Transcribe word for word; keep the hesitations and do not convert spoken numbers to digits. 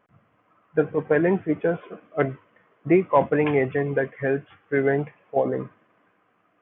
The propellant features a decoupling agent that helps prevent fouling.